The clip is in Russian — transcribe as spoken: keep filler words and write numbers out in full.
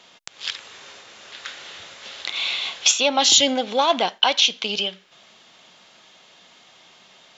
все машины влада а четыре